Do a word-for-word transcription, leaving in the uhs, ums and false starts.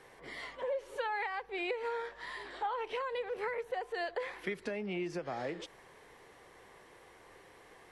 I'm so happy. Oh, I can't even process it. fifteen years of age.